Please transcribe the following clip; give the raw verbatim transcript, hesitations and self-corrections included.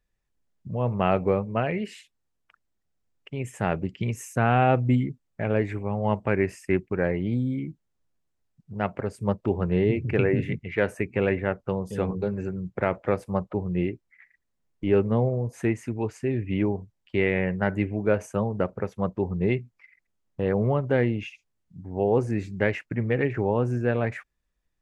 uma mágoa, mas quem sabe, quem sabe elas vão aparecer por aí na próxima turnê, que elas já sei que elas já estão se Sim. organizando para a próxima turnê. E eu não sei se você viu que é na divulgação da próxima turnê, é uma das vozes, das primeiras vozes, elas